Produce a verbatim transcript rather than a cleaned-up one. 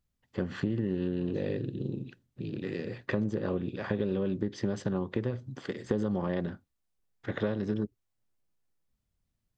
كان في ال... ال... الكنز او الحاجه اللي هو البيبسي مثلا او كده في ازازه معينه. فاكرها الازازه؟